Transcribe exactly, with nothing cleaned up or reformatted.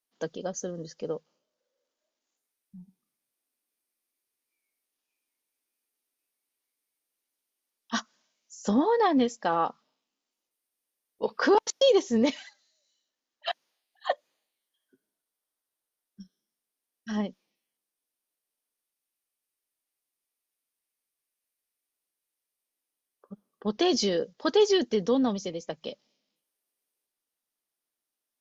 た気がするんですけど。あ、そうなんですか。お詳しいですね。はい。ポ、ポテジュ。ポテジュってどんなお店でしたっけ？